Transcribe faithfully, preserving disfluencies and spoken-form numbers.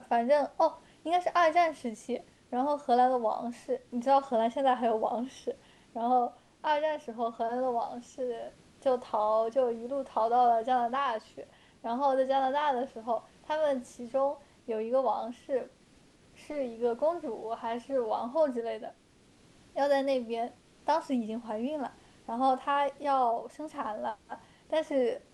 反正哦，应该是二战时期，然后荷兰的王室，你知道荷兰现在还有王室，然后二战时候荷兰的王室就逃，就一路逃到了加拿大去，然后在加拿大的时候，他们其中有一个王室是一个公主还是王后之类的，要在那边，当时已经怀孕了，然后她要生产了，但是